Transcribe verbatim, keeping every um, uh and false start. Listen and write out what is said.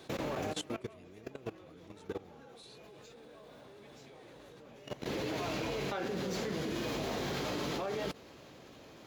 and speak of him in another part of these memoirs. I think it's